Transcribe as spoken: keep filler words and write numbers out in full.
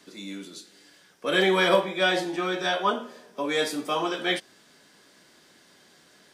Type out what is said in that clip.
that he uses. But anyway, I hope you guys enjoyed that one. Hope you had some fun with it. Make